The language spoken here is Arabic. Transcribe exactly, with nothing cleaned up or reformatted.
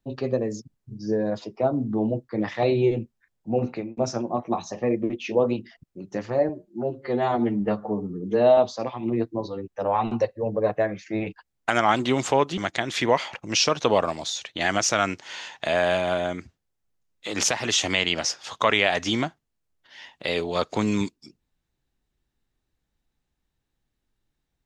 كده لذيذ في كامب، وممكن اخيم، ممكن مثلا اطلع سفاري بيتش واجي. انت فاهم، ممكن اعمل ده كله. ده بصراحه من وجهه نظري. انت لو عندك يوم بقى هتعمل فيه؟ انا لو عندي يوم فاضي مكان فيه بحر، مش شرط بره مصر، يعني مثلا آه الساحل الشمالي مثلا في قرية قديمة، آه واكون